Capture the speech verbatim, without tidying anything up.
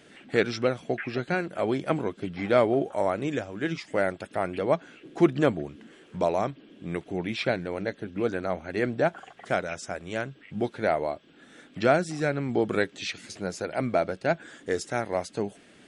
هێرشبەر خۆکوژەکان ئەوەی ئەمڕۆ کە گیراوە و ئەوانەی لە هەولێریش خۆیان تەقاندەوە کورد نەبوون، بەڵام نکوڕیشان لەوە نەکردووە لە ناو هەرێمدا کار ئاسانیان بۆ کراوە. جا زیزانم بۆ بڕێک تشی خستنە سەر ئەم بابەتە ئێستا ڕاستە و